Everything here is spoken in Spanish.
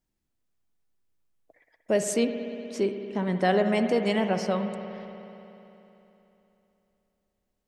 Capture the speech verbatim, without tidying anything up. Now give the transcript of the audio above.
Pues sí, sí, lamentablemente tienes razón.